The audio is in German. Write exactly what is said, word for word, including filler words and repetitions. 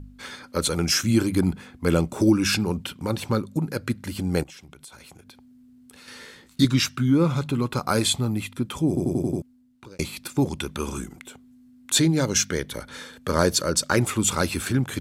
als einen schwierigen, melancholischen und manchmal unerbittlichen Menschen bezeichnet. Ihr Gespür hatte Lotte Eisner nicht getrogen. Brecht wurde berühmt. Zehn Jahre später, bereits als einflussreiche Filmkritikerin,